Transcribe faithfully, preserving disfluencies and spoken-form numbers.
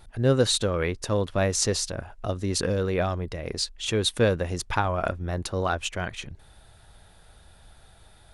Another story told by his sister of these early army days shows further his power of mental abstraction.